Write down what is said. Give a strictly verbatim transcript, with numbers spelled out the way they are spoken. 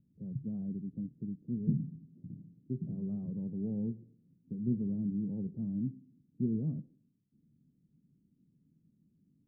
Outside, it becomes pretty clear just how loud all the walls that live around you all the time really are.